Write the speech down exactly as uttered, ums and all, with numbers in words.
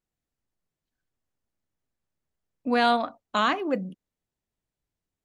Well, I would